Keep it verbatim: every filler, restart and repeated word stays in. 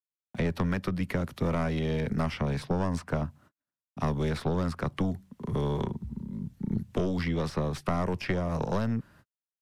A je to metodika, ktorá je naša, je slovanská, alebo je slovenská tu, e, používa sa stáročia, len